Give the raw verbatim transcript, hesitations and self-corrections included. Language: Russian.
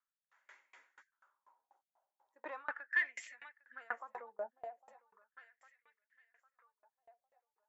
Ты прямо как Алиса, моя подруга.